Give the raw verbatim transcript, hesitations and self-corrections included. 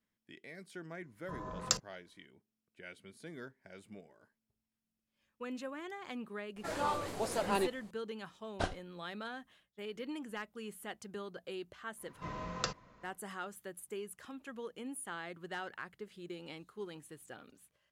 The answer might very well surprise you. Jasmine Singer has more. When Joanna and Greg What's up, considered honey? building a home in Lima, they didn't exactly set to build a passive home. That's a house that stays comfortable inside without active heating and cooling systems.